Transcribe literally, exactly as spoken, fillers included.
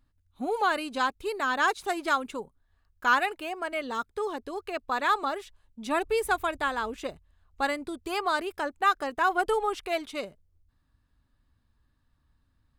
હું મારી જાતથી નારાજ થઈ જાઉં છું કારણ કે મને લાગતું હતું કે પરામર્શ ઝડપી સફળતા લાવશે, પરંતુ તે મારી કલ્પના કરતાં વધુ મુશ્કેલ છે.